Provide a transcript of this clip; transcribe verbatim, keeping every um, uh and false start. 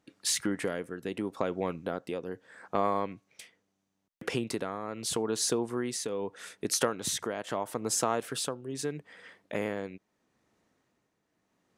screwdriver. They do apply one, not the other. Um, painted on sort of silvery, so it's starting to scratch off on the side for some reason, and